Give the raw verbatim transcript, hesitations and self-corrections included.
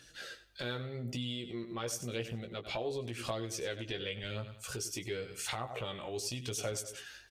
Ähm, die meisten rechnen mit einer Pause und die Frage ist eher, wie der längerfristige Fahrplan aussieht. Das heißt,